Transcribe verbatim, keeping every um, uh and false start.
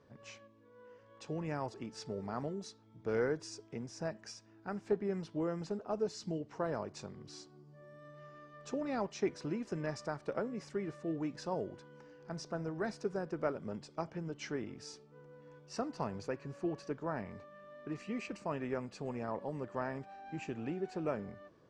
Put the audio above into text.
Tawny owls eat small mammals, birds, insects, amphibians, worms and other small prey items. Tawny owl chicks leave the nest after only three to four weeks old and spend the rest of their development up in the trees. Sometimes they can fall to the ground, but if you should find a young tawny owl on the ground, you should leave it alone.